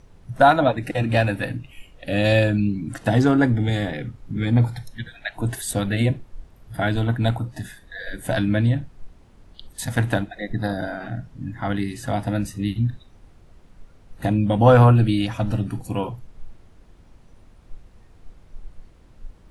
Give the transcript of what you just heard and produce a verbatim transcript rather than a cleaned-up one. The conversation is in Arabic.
طلعنا بعد كده رجعنا تاني. آم، كنت عايز اقول لك، بما بما انك كنت بتقول انك كنت في السعوديه، فعايز اقول لك ان انا كنت في في المانيا. سافرت المانيا كده من حوالي سبع ثمان سنين. كان بابايا هو اللي بيحضر الدكتوراه.